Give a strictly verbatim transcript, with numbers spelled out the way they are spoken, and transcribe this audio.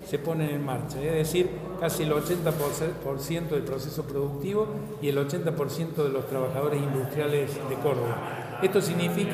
se ponen en marcha, es decir, casi el ochenta por ciento del proceso productivo y el ochenta por ciento de los trabajadores industriales de Córdoba. Esto significa